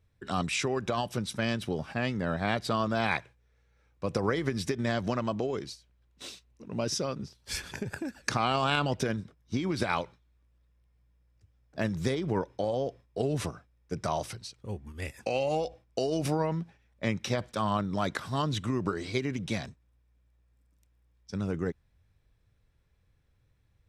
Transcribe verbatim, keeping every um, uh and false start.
I'm sure Dolphins fans will hang their hats on that. But the Ravens didn't have one of my boys, one of my sons, Kyle Hamilton. He was out. And they were all over the Dolphins. Oh, man. All over them and kept on like Hans Gruber. Hit it again. It's another great.